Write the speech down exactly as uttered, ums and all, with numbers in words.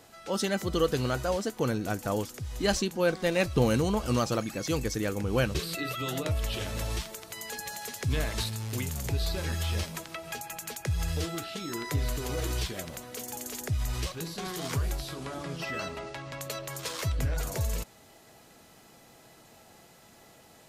o si en el futuro tengo un altavoz con el altavoz, y así poder tener todo en uno en una sola aplicación, que sería algo muy bueno. Next, we have the center channel. Over here is the right channel. This is the right surround channel. Now,